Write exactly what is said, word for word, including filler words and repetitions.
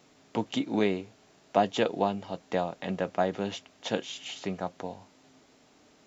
Bukit Way BudgetOne Hotel and the Bible Church Singapore